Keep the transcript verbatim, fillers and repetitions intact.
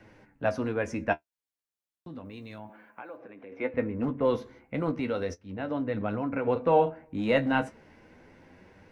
Las universitarias un dominio a los treinta y siete minutos en un tiro de esquina donde el balón rebotó y Edna